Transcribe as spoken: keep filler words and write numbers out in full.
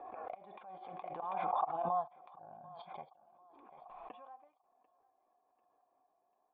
Aide-toi et ciel t'aidera, je crois vraiment à cette euh, citation.